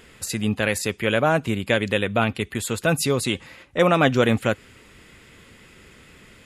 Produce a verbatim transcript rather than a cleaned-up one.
di interesse più elevati, i ricavi delle banche più sostanziosi e una maggiore inflazione.